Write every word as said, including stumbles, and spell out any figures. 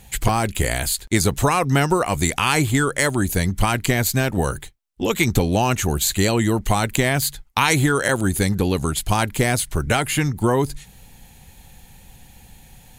Podcast is a proud member of the I Hear Everything Podcast Network. Looking to launch or scale your podcast? I Hear Everything delivers podcast production, growth,